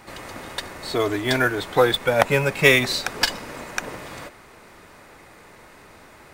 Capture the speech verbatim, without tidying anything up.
So the unit is placed back in the case.